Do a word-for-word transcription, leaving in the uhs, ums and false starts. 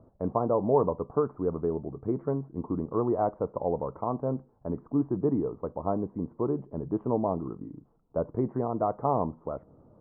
and find out more about the perks we have available to patrons, including early access to all of our content and exclusive videos like behind-the-scenes footage and additional manga reviews. That's patreon dot com slash